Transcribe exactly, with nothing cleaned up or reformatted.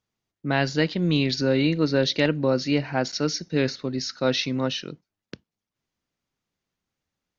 مزدک میرزایی گزارشگر بازی حساس پرسپولیس کاشیما شد.